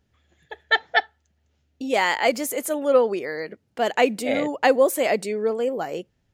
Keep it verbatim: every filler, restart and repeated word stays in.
Yeah, I just, it's a little weird, but I do, it, I will say I do really like